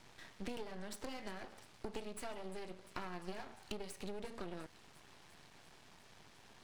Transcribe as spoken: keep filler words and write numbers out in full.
Dir la nostra edat, utilitzar el verb haver i descriure color.